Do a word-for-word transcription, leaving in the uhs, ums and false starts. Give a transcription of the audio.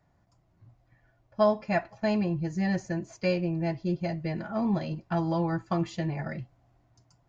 Pohl kept claiming his innocence, stating that he had been only a lower functionary.